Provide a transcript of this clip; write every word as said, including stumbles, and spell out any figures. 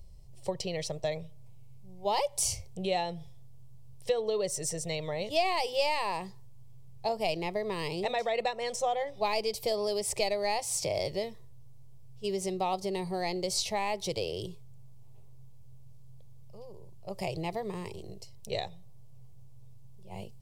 fourteen or something. What? Yeah. Phil Lewis is his name, right? Yeah, yeah. Okay, never mind. Am I right about manslaughter? Why did Phil Lewis get arrested? He was involved in a horrendous tragedy. Ooh, okay, never mind. Yeah. Yikes.